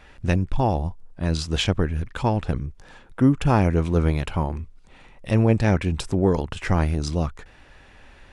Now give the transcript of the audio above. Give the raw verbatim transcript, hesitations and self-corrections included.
Then Paul, as the shepherd had called him, grew tired of living at home, and went out into the world to try his luck.